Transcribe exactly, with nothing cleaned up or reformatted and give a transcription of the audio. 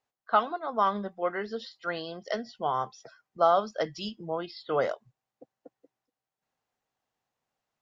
Common along the borders of streams and swamps, loves a deep moist soil.